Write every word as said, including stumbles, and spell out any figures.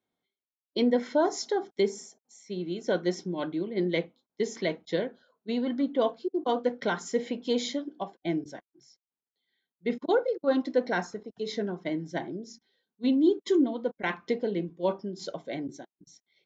In the first of this series or this module in lec this lecture, we will be talking about the classification of enzymes. Before we go into the classification of enzymes, we need to know the practical importance of enzymes.